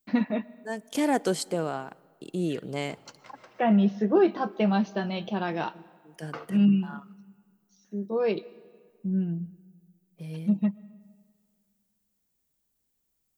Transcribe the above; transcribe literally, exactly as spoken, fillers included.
なキャラとしてはいいよね。確かにすごい立ってましたね、キャラが。だってうほん。ら、すごい。うん。えー